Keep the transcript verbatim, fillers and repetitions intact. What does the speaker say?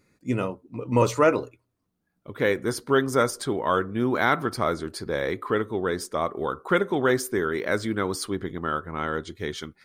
you know, m- most readily. Okay, this brings us to our new advertiser today, critical race dot org. Critical race theory, as you know, is sweeping American higher education.